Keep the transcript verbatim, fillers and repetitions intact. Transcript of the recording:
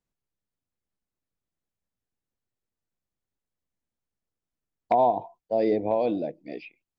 اه طيب هقول لك ماشي.